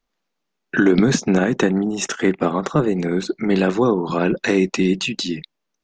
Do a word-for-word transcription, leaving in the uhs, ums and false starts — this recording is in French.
Le Mesna est administré par intraveineuse mais la voie orale a été étudiée.